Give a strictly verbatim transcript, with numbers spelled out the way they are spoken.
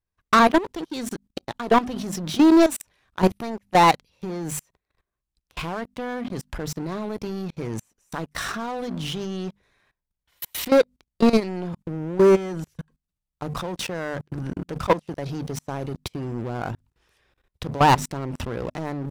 I don't think he's I don't think he's a genius. I think that his character, his personality, his psychology fit in with a culture, the culture that he decided to uh, to blast on through. And